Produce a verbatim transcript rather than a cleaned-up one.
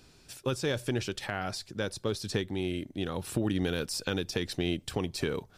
let's say I finish a task that's supposed to take me, you know, forty minutes and it takes me twenty-two.